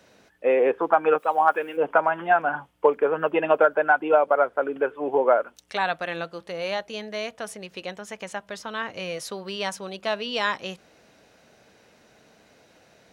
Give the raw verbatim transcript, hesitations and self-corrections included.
Eh, eso también lo estamos atendiendo esta mañana, porque esos no tienen otra alternativa para salir de sus hogares. Claro, pero en lo que usted atiende esto, significa entonces que esas personas, eh, su vía, su única vía es